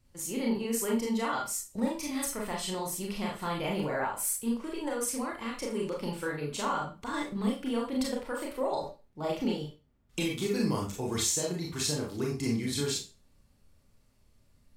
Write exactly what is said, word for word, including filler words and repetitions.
You didn't use LinkedIn Jobs. LinkedIn has professionals you can't find anywhere else, including those who aren't actively looking for a new job, but might be open to the perfect role, like me. In a given month, over seventy percent of LinkedIn users